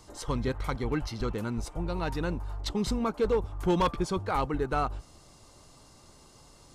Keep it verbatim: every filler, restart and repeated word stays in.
선제 타격을 지저대는 송강아지는 청승맞게도 범 앞에서 까불대다